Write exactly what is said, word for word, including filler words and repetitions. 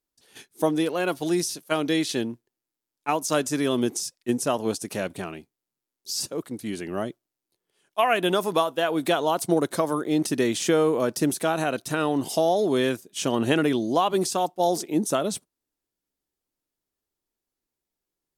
From the Atlanta Police Foundation, outside city limits in southwest DeKalb County. So confusing, right? All right, enough about that. We've got lots more to cover in today's show. Uh, Tim Scott had a town hall with Sean Hannity lobbing softballs inside us.